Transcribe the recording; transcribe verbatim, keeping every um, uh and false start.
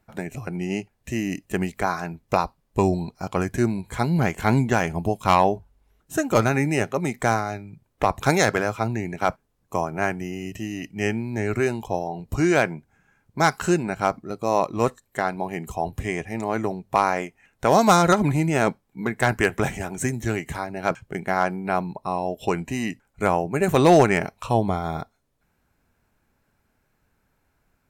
ในตอนนี้ที่จะมีการปรับปรุงอัลกอริทึมครั้งใหม่ครั้งใหญ่ของพวกเขาซึ่งก่อนหน้านี้เนี่ยก็มีการปรับครั้งใหญ่ไปแล้วครั้งหนึ่งนะครับก่อนหน้านี้ที่เน้นในเรื่องของเพื่อนมากขึ้นนะครับแล้วก็ลดการมองเห็นของเพจให้น้อยลงไปแต่ว่ามารอบนี้เนี่ยเป็นการเปลี่ยนแปลงอย่างสิ้นเชิงอีกครั้งนะครับเป็นการนำเอาคนที่เราไม่ได้ follow เนี่ยเข้ามา